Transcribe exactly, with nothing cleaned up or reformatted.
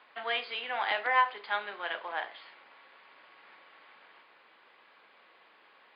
way so you don't ever have to tell me what it was.